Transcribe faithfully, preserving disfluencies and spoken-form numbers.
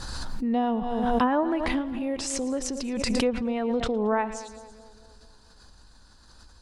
No, I only come here to solicit you to give me a little rest.